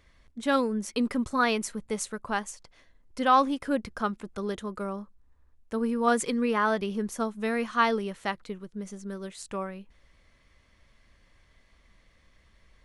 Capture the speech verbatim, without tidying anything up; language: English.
Jones, in compliance with this request, did all he could to comfort the little girl, though he was in reality himself very highly affected with Missus Miller's story.